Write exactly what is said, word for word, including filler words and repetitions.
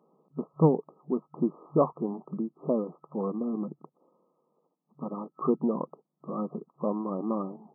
The thought was too shocking to be cherished for a moment, but I could not drive it from my mind.